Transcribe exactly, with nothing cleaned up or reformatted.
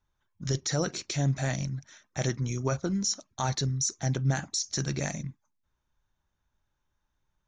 The Telic campaign added new weapons, items, and maps to the game.